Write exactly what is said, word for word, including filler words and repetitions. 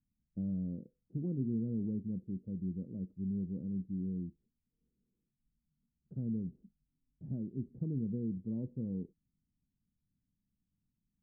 uh, to one degree or another, waking up to this idea that like renewable energy is kind of has is coming of age, but also